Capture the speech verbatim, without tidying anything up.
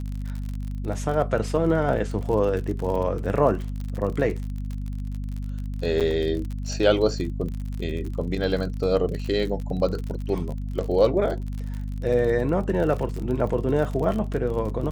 La saga Persona es un juego de tipo de rol, roleplay. Eh, sí, algo así. Con, eh, combina elementos de R P G con combates por turno. ¿Lo has jugado alguna vez? Eh, no he tenido la, por- la oportunidad de jugarlos, pero conozco